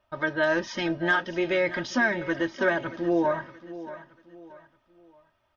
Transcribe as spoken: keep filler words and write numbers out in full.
However, though, seemed not to be very concerned with the threat of war.